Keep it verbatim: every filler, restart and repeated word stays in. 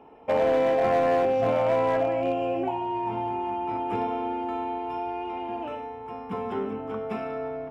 Carry me.